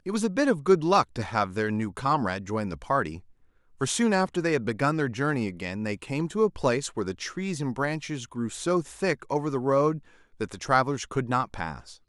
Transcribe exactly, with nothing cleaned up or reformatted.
It was a bit of good luck to have their new comrade join the party, for soon after they had begun their journey again, they came to a place where the trees and branches grew so thick over the road that the travelers could not pass.